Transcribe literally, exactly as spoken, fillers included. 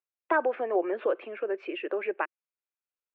大部分的我们所听说的歧视都是白